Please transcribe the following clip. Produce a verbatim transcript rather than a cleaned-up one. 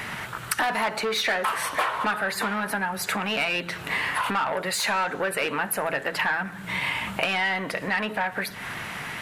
I've had two strokes. My first one was when I was twenty-eight. My oldest child was eight months old at the time. And ninety-five percent